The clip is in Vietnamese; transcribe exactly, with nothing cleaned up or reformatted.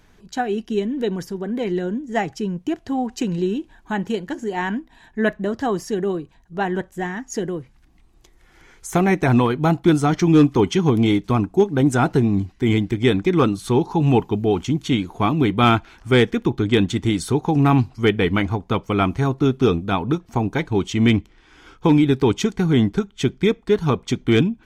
cho ý kiến về một số vấn đề lớn giải trình tiếp thu, chỉnh lý, hoàn thiện các dự án, luật đấu thầu sửa đổi và luật giá sửa đổi. Sáng nay tại Hà Nội, Ban Tuyên giáo Trung ương tổ chức hội nghị toàn quốc đánh giá tình, tình hình thực hiện kết luận số không một của Bộ Chính trị khóa mười ba về tiếp tục thực hiện chỉ thị số không năm về đẩy mạnh học tập và làm theo tư tưởng đạo đức phong cách Hồ Chí Minh. Hội nghị được tổ chức theo hình thức trực tiếp kết hợp trực tuyến